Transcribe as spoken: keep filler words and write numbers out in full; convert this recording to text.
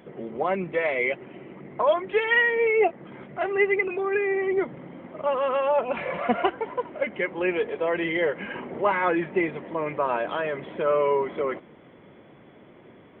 one day. O M G! I'm leaving in the morning! Uh, I can't believe it. It's already here. Wow, these days have flown by. I am so, so excited.